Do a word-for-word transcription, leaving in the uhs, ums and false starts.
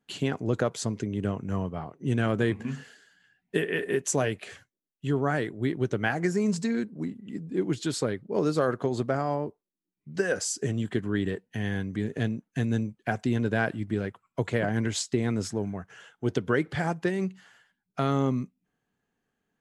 can't look up something you don't know about. You know, they, mm-hmm. it, it's like, you're right. We, with the magazines, dude, we, it was just like, well, this article's about this, and you could read it and be, and, and then at the end of that, you'd be like, okay, I understand this a little more. With the brake pad thing, um,